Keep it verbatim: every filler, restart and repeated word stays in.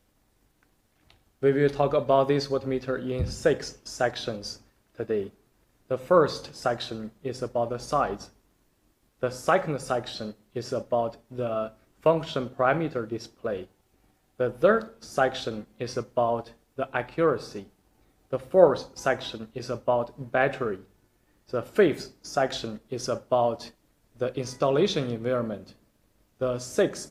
We will talk about this voltmeter in six sections today. The first section is about the size. The second section is about the function parameter display. The third section is about the accuracy. The fourth section is about battery. The fifth section is about the installation environment. The sixth